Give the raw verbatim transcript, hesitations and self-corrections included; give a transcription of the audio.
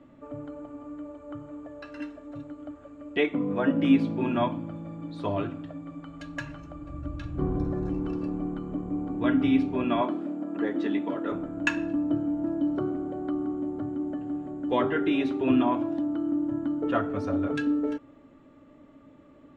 Take one teaspoon of salt, one teaspoon of red chili powder, quarter teaspoon of chaat masala,